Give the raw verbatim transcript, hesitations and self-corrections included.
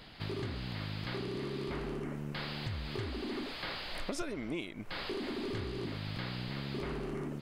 What does that even mean?